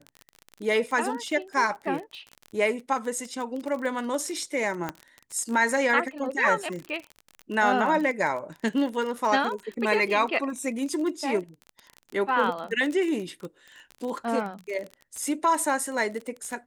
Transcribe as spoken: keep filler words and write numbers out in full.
E aí faz um Ah, que check-up. interessante. E aí pra ver se tinha algum problema no sistema. Mas aí olha o Ah, que que legal, né? acontece. Porque. Não, não é Ah, legal. Não vou falar com não? você que não é Porque assim, legal que... pelo seguinte sério? motivo. Eu corro um Fala. grande risco. Porque Ah, se passasse lá e detecta-